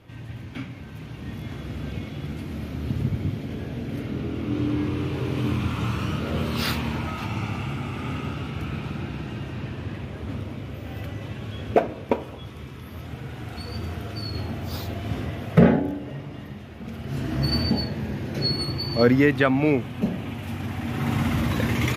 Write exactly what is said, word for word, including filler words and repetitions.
और ये जम्मू।